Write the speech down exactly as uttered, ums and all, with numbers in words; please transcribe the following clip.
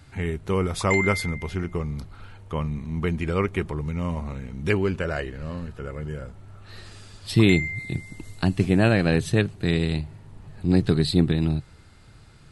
eh, todas las aulas en lo posible con, con un ventilador que por lo menos eh, dé vuelta al aire, ¿no? Esta es la realidad. Sí, antes que nada agradecerte, Ernesto, que siempre nos